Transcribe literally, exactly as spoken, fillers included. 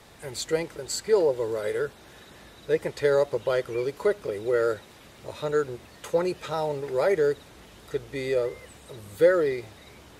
and strength and skill of a rider, they can tear up a bike really quickly, where a one hundred twenty pound rider could be a, a very